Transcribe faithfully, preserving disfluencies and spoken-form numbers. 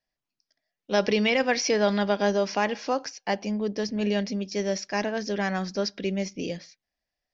La primera versió del navegador Firefox ha tingut dos milions i mig de descàrregues durant els dos primers dies.